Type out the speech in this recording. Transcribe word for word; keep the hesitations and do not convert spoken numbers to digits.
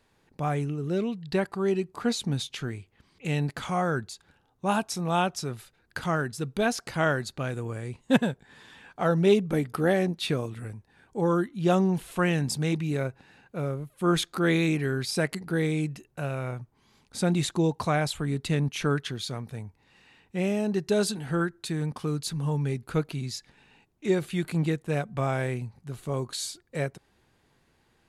by a little decorated Christmas tree and cards. Lots and lots of cards. The best cards, by the way, are made by grandchildren or young friends, maybe a, a first grade or second grade uh, Sunday school class where you attend church or something. And it doesn't hurt to include some homemade cookies if you can get that by the folks at the